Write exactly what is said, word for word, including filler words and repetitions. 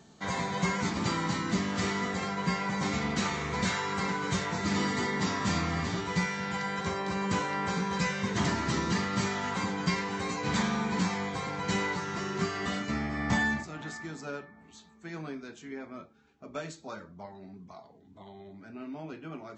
Gives that feeling that you have a, a bass player, boom, boom, boom, and I'm only doing like